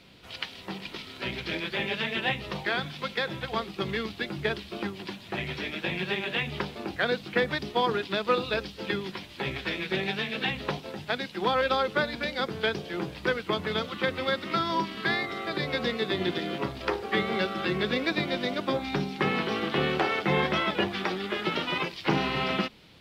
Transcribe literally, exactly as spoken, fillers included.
Ding-a-ding-a-ding-a-ding-a-ding. Can't forget it once the music gets you. Ding-a-ding-a-ding-a-ding-a-ding. Can't escape it for it never lets you. Ding-a-ding-a-ding-a-ding-a-ding. And if you're worried or if anything upsets you, there is one thing that will change away the gloom. Ding-a-ding-a-ding-a-ding-a-ding-a-boom. Ding-a-ding-a-ding-a-ding-a-ding-a-boom.